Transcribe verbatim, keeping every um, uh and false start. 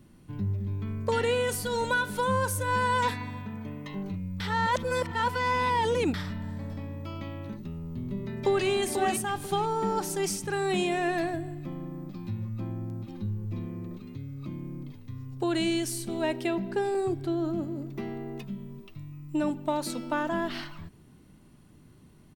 Por isso uma força por isso essa força estranha, por isso é que eu canto, não posso parar.